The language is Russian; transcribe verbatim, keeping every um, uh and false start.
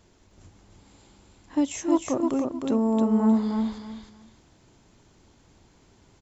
хочу побыть дома